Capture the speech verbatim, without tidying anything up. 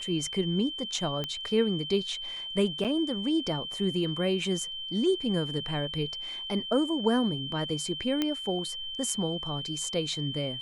batteries could meet the charge, clearing the ditch, they gained the redoubt through the embrasures, leaping over the parapet and overwhelming by their superior force the small parties stationed there.